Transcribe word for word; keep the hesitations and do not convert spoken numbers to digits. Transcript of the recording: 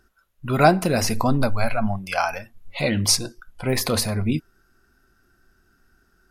Durante la seconda guerra mondiale, Helms prestò servizio